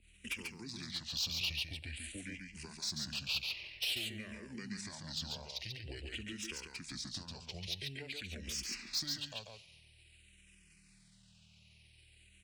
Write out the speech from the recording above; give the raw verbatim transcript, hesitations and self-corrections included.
Residential facilities will be fully vaccinated. So now many families are asking when can they start to visit their loved ones in nursing homes. Sage